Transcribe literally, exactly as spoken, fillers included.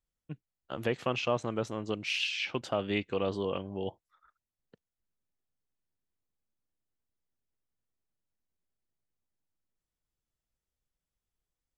Wegfahrensstraßen am besten an so einen Schutterweg oder so irgendwo.